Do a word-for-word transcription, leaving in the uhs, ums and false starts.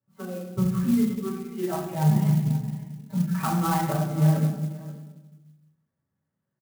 befriedet würde ich dir auch gerne. Und kann sein, dass wir